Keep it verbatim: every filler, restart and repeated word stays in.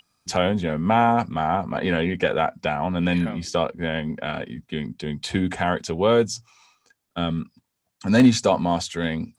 tones, you know, ma, ma, ma, you know, you get that down, and then yeah. you start going, uh, you're doing, doing two character words. Um, and then you start mastering